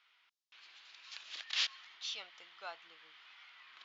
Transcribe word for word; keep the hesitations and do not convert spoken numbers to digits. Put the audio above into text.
чем ты гадливый